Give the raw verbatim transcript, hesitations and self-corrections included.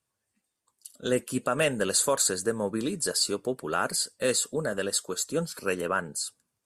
L'equipament de les forces de mobilització populars és una de les qüestions rellevants.